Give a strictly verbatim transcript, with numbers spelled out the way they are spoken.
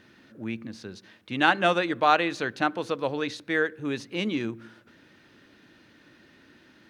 weaknesses. Do you not know that your bodies are temples of the Holy Spirit who is in you,